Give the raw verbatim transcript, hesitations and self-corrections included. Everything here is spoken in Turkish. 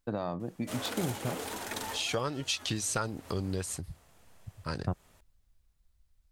Evet abi. üç iki mi şu an? Şu an üç iki, sen öndesin. Hani. Tamam.